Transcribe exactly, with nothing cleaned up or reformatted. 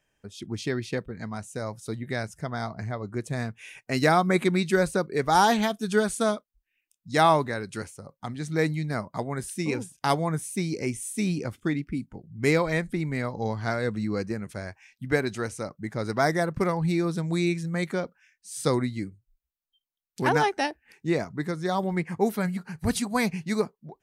with Sherri Shepherd and myself. So you guys come out and have a good time. And y'all making me dress up. If I have to dress up, y'all got to dress up. I'm just letting you know. I want to see a, I want to see a sea of pretty people, male and female, or however you identify. You better dress up, because if I got to put on heels and wigs and makeup, so do you. Well, I not, like that. Yeah, because y'all want me. Oh, fam, you what you wearing? You go.